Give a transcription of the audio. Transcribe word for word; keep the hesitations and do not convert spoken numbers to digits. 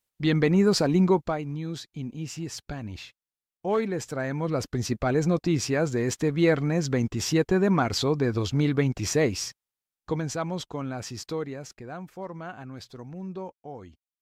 Bienvenidos a LingoPie News in Easy Spanish. Hoy les traemos las principales noticias de este viernes veintisiete de marzo de dos mil veintiséis. Comenzamos con las historias que dan forma a nuestro mundo hoy.